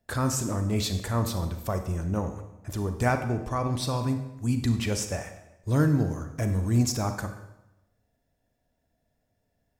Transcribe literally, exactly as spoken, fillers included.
Constant our nation counts on to fight the unknown, and through adaptable problem solving, we do just that. Learn more at marines dot com.